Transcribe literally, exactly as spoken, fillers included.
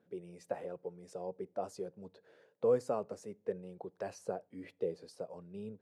niin sitä helpommin sä opit asioita, mutta toisaalta sitten niin kuin tässä yhteisössä on niin